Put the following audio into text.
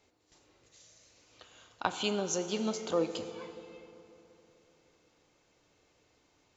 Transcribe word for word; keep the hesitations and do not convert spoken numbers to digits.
афина зайди в настройки